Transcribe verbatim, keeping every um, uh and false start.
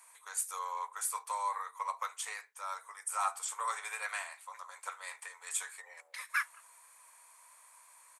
questo, questo Thor con la pancetta, alcolizzato, sembrava di vedere me fondamentalmente invece che...